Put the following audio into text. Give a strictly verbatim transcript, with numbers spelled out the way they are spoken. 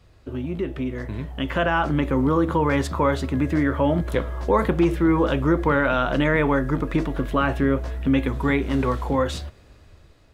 What you did, Peter, mm-hmm. and cut out and make a really cool race course. It can be through your home, yep. or it could be through a group where uh, an area where a group of people can fly through and make a great indoor course.